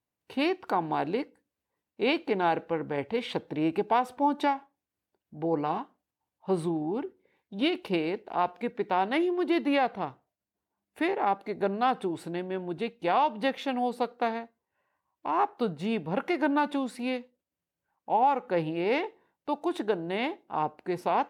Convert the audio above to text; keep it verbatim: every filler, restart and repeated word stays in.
کھیت کا مالک ایک کنار پر بیٹھے شتریہ کے پاس پہنچا، بولا، حضور یہ کھیت آپ کے پتا نے ہی مجھے دیا تھا، پھر آپ کے گنا چوسنے میں مجھے کیا آبجیکشن ہو سکتا ہے؟ آپ تو جی بھر کے گنا چوسیے، اور کہیے تو کچھ گنے آپ کے ساتھ